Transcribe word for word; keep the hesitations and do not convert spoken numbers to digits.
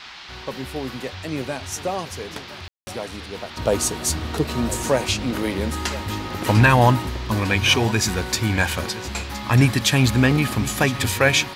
But before we can get any of that started, you guys need to go back to basics. Cooking fresh ingredients. From now on, I'm going to make sure this is a team effort. I need to change the menu from fake to fresh.